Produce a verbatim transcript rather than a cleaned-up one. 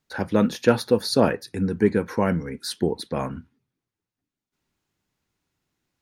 have lunch just off-site in the bigger primary sports barn.